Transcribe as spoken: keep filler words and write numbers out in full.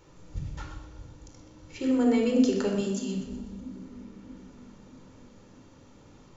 фильмы новинки комедии